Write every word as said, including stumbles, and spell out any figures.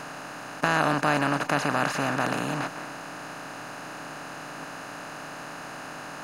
Pää on painunut käsivarsien väliin.